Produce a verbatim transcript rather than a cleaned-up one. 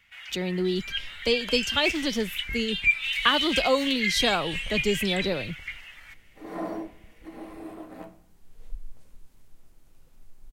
during the week. They they titled it as the adult-only show that Disney are doing.